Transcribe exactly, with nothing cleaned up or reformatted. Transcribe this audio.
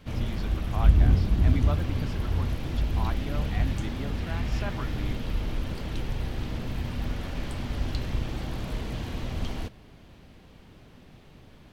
to use it for podcasts, and we love it because it records each audio and video track separately.